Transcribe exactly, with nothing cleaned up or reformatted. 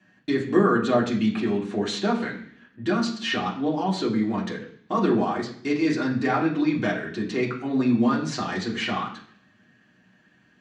If birds are to be killed for stuffing, dust shot will also be wanted. Otherwise, it is undoubtedly better to take only one size of shot.